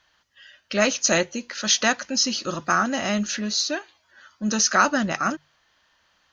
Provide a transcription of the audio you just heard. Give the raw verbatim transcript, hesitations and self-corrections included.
Gleichzeitig verstärkten sich urbane Einflüsse und es gab eine Ansammlung